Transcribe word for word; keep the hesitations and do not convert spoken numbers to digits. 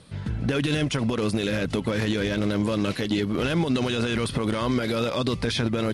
De ugye nem csak borozni lehet Tokaj-hegy alján, hanem vannak egyéb. Nem mondom, hogy az egy rossz program, meg adott esetben, hogy